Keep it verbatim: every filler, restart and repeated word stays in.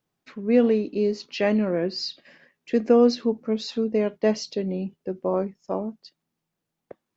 really is generous to those who pursue their destiny, the boy thought.